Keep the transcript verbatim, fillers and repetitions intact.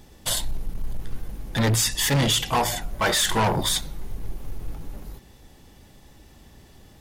And it's finished off by scrolls.